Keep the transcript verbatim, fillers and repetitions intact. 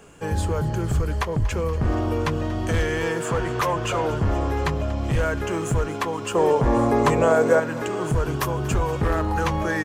That's what I do for the culture. Hey, for the culture. Yeah, I do it for the culture. You know I gotta do it for the culture. Rap the